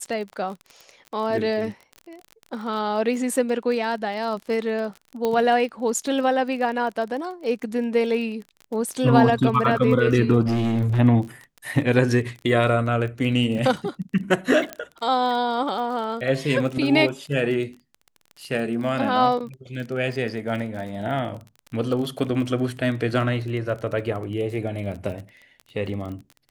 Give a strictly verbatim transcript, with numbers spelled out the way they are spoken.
Type का। और बिल्कुल। हाँ, और इसी से मेरे को याद आया फिर वो वाला एक हॉस्टल वाला भी गाना आता था ना, एक दिन दे लई हॉस्टल वाला हॉस्टल वाला कमरा दे कमरा दो दे जी। दो जी, मैनू रज यारा नाल पीनी है। हाँ हाँ हाँ। ऐसे ही मतलब पीने। वो शहरी शहरी मान है ना, हाँ उसने तो ऐसे ऐसे गाने गाए हैं ना। मतलब उसको तो मतलब उस टाइम पे जाना इसलिए जाता था कि हाँ ये ऐसे गाने गाता है शहरी मान।